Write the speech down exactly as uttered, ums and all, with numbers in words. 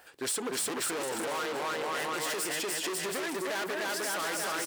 There's so much social online, and it's just, it's just, it's just very bad.